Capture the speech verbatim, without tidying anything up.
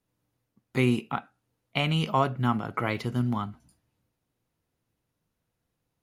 Be any odd number greater than one.